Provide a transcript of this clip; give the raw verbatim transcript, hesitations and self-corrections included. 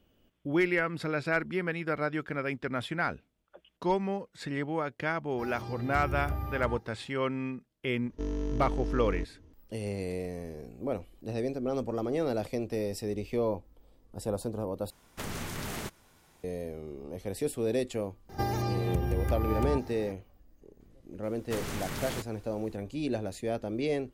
William Salazar, bienvenido a Radio Canadá Internacional. ¿Cómo se llevó a cabo la jornada de la votación en Bajo Flores? Eh, bueno, desde bien temprano por la mañana la gente se dirigió hacia los centros de votación. Eh, ejerció su derecho eh, de votar libremente. Realmente las calles han estado muy tranquilas, la ciudad también.